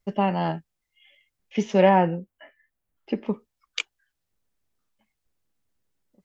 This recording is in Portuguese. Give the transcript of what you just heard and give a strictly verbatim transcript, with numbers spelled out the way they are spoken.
Você tá na, fissurado? Tipo,